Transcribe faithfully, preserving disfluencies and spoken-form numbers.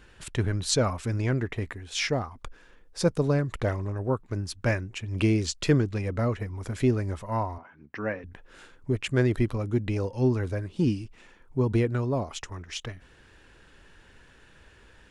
to himself in the undertaker's shop, set the lamp down on a workman's bench, and gazed timidly about him with a feeling of awe and dread, which many people a good deal older than he will be at no loss to understand.